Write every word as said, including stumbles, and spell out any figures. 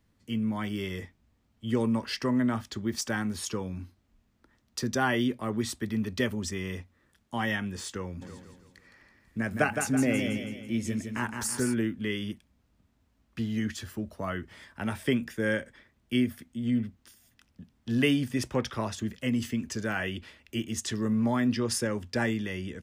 in my ear, "You're not strong enough to withstand the storm." Today I whispered in the devil's ear, "I am the storm." Now that, that to me, me is an absolutely beautiful quote. And I think that if you leave this podcast with anything today, it is to remind yourself daily of